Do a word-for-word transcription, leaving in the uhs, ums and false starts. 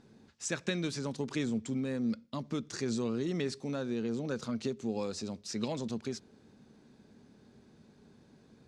Certaines de ces entreprises ont tout de même un peu de trésorerie, mais est-ce qu'on a des raisons d'être inquiet pour ces, ces grandes entreprises ?